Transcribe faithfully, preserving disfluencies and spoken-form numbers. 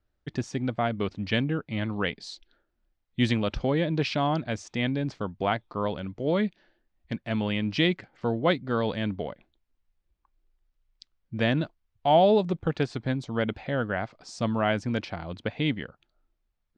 to signify both gender and race, using LaToya and Deshawn as stand-ins for black girl and boy, and Emily and Jake for white girl and boy. Then, all of the participants read a paragraph summarizing the child's behavior.